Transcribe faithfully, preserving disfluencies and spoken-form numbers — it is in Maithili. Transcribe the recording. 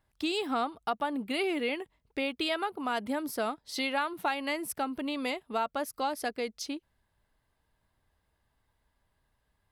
की हम अपन गृह ऋण पेटीएमक माध्यमसँ श्रीराम फाइनेंस कम्पनी मे वापस कऽ सकैत छी?